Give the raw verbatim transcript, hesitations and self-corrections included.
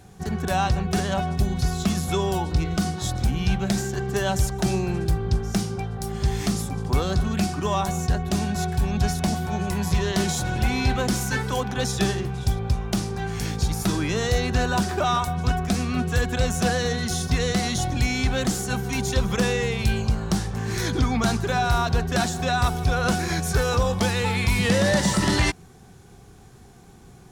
Zentrado entre opus Sorges, liebes das Kunst. Super duri grossa atunci când îți cufunzi, ești liber să tot greșești și să o iei de la capăt când te trezești. Ești liber să fii ce vrei, lumea întreagă te așteaptă să obei. Ești liber.